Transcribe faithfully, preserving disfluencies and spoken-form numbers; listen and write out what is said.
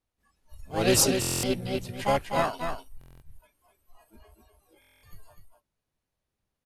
What is it Sid needs to track out?